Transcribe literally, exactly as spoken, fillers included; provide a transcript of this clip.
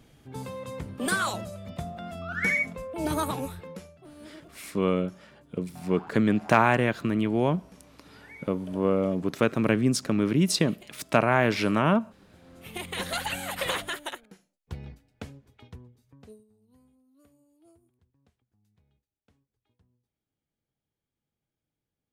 No! No! В, в комментариях на него, в, вот в этом раввинском иврите, вторая жена...